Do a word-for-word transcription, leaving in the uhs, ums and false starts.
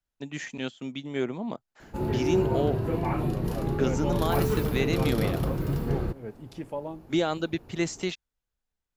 ne düşünüyorsun bilmiyorum ama birin o gazını maalesef veremiyor ya. Evet, iki falan. Bir anda bir PlayStation